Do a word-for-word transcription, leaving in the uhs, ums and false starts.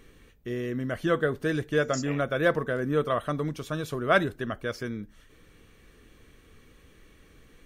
Eh, me imagino que a ustedes les queda también sí. una tarea porque ha venido trabajando muchos años sobre varios temas que hacen